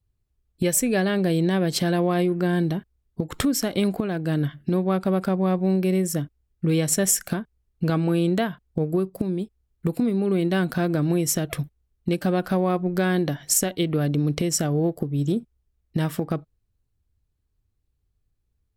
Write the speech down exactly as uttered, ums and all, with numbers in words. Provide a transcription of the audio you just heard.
Yasigala nga yenna abakyala wa Uganda okutuusa enkolagana n'Obwakabaka bwa Bungereza lwe yasasika nga mwenda ogw'ekkumi lukumi mu lwenda nkaaga mu esatu ne Kabaka wa Buganda Sir Edward Muteesa owookubiri n'afuuka